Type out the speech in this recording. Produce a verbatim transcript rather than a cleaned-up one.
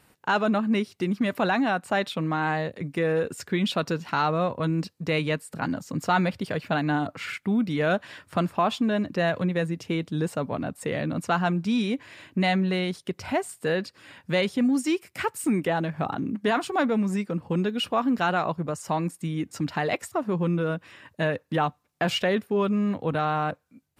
aber noch nicht, den ich mir vor langer Zeit schon mal gescreenshottet habe und der jetzt dran ist. Und zwar möchte ich euch von einer Studie von Forschenden der Universität Lissabon erzählen. Und zwar haben die nämlich getestet, welche Musik Katzen gerne hören. Wir haben schon mal über Musik und Hunde gesprochen, gerade auch über Songs, die zum Teil extra für Hunde äh, ja erstellt wurden oder